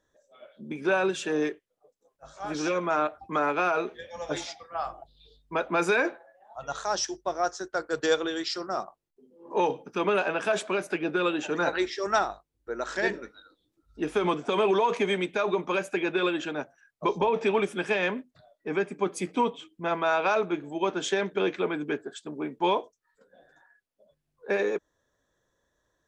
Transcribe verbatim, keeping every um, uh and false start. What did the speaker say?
בגלל שדברי המהר"ל, מה זה? הנחש הוא פרץ את הגדר לראשונה. או, אתה אומר, הנחש פרץ את הגדר לראשונה. לראשונה, ולכן... יפה מאוד, אתה אומר, הוא לא רק הביא מיטה, הוא גם פרץ את הגדר לראשונה. בואו תראו לפניכם, הבאתי פה ציטוט מהמהר"ל בגבורות השם, פרק למד ב', שאתם רואים פה.